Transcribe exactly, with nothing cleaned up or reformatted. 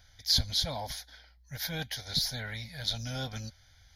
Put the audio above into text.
Yeats himself referred to this theory as an urban